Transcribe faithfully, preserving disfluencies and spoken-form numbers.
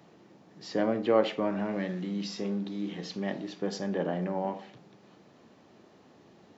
Samuel George Bonham and Lee Seng Gee has Met This Person that I know of